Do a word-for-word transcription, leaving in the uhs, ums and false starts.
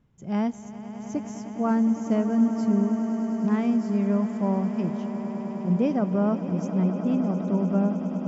S six one seven two nine zero four H and date of birth is nineteen October